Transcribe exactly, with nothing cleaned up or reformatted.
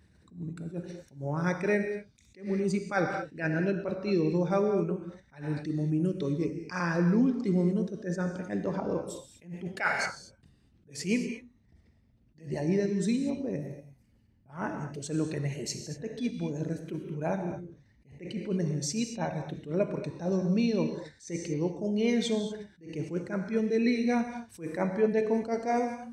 Comunicación. ¿Cómo vas a creer que Municipal, ganando el partido dos a uno, al último minuto, oye, al último minuto te van a pegar el dos a dos en tu casa? Decir, desde ahí deducido, pues, ah, entonces lo que necesita este equipo es reestructurarlo. Este equipo necesita reestructurarla porque está dormido. Se quedó con eso de que fue campeón de liga, fue campeón de CONCACAF.